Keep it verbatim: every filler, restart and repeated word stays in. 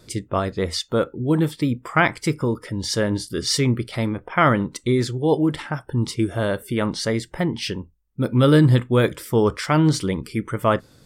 by this, but one of the practical concerns that soon became apparent is what would happen to her fiancé's pension. Macmillan had worked for TransLink, who provide